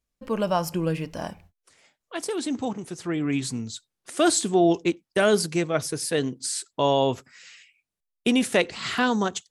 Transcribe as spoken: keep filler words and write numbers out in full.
podle vás důležité? I'd say it was important for three reasons. First of all, it does give us a sense of, in effect, how much